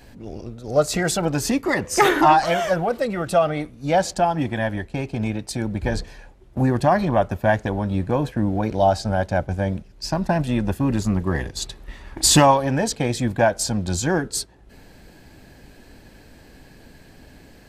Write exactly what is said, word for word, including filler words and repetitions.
Let's hear some of the secrets. uh, and, and one thing you were telling me, yes, Tom, you can have your cake and eat it too, because we were talking about the fact that when you go through weight loss and that type of thing, sometimes you, the food isn't the greatest. So in this case, you've got some desserts